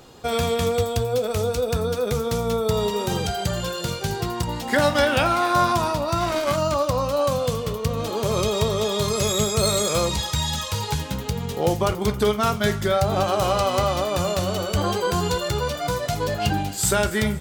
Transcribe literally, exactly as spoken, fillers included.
Coming up, oh barbuto na mega, sadin